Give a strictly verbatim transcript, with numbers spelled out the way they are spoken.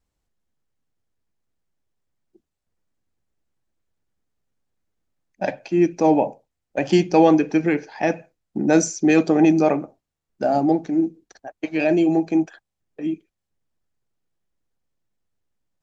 اكيد طبعا. اكيد طبعا دي بتفرق في حياة الناس مية وتمانين درجة. ده ممكن تخليك غني وممكن تخليك